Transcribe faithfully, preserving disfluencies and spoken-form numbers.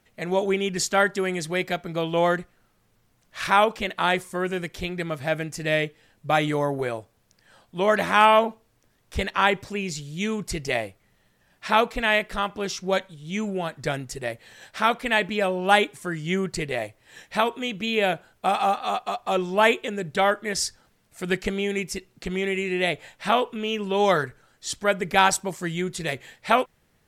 And what we need to start doing is wake up and go, Lord, how can I further the kingdom of heaven today by your will? Lord, how can I please you today? How can I accomplish what you want done today? How can I be a light for you today? Help me be a, a, a, a, a light in the darkness for the community, community today. Help me, Lord, spread the gospel for you today. Help